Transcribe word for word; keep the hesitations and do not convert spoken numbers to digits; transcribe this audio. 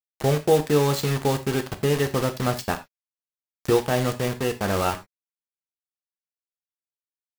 根高教を信仰する家庭で育ちました。教会の先生からは、